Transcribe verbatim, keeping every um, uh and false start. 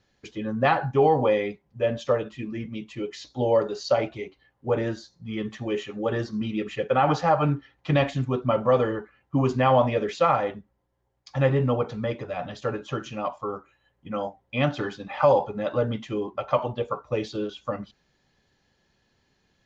And that doorway then started to lead me to explore the psychic. What is the intuition? What is mediumship? And I was having connections with my brother who was now on the other side, and I didn't know what to make of that. And I started searching out for, you know, answers and help. And that led me to a couple different places from